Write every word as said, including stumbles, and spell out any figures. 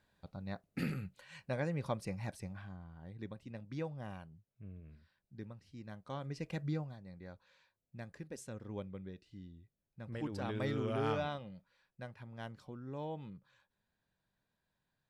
ตอนเนี้ย นางก็จะมีความเสียงแหบเสียงหายหรือบางทีนางเบี้ยวงานหรือบางทีนางก็ไม่ใช่แค่เบี้ยวงานอย่างเดียวนางขึ้นไปสรวนบนเวทีนางพูดจาไม่รู้เรื่องนางทำงานเขาล่ม